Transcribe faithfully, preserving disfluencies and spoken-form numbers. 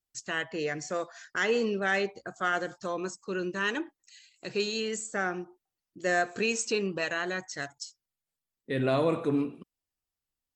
start ചെയ്യാം. So I invite Father Thomas Kurundanam. He is um, the priest in Berala Church. എല്ലാവർക്കും